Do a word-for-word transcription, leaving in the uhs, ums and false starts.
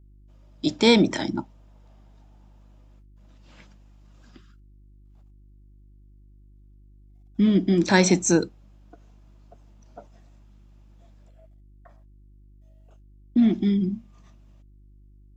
いて、みたいな。うんうん、大切。うんうん。